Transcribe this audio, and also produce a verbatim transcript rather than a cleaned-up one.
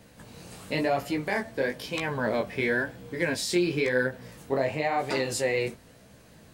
And uh, if you back the camera up here, you're going to see here what I have is a